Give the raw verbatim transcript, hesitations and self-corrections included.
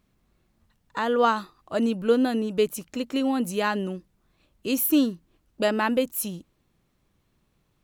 Alua oniblononi beti kliklik ngondianu isi kpem mabe tii.